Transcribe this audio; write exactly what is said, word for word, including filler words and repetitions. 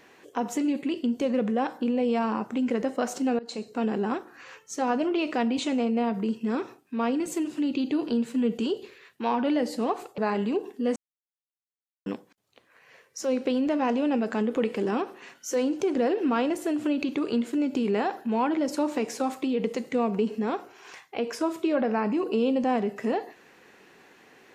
Absolutely இன்டெகிரபிளா இல்லையா அப்படிங்கிறத first நம்ம செக் பண்ணலாம். ஸோ அதனுடைய கண்டிஷன் என்ன அப்படின்னா minus infinity to infinity modulus of value less. So இப்போ இந்த வேல்யூ நம்ம கண்டுபிடிக்கலாம். So integral minus infinity to இன்ஃபினிட்டியில் modulus of X of D எடுத்துக்கிட்டோம் அப்படின்னா எக்ஸ் ஆஃப் டியோட வேல்யூ ஏன்னு தான் இருக்குது.